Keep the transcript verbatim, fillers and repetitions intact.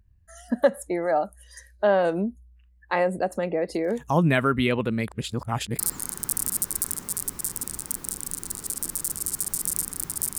Let's be real. Um, I that's my go-to. I'll never be able to make Mishnu Kashnik.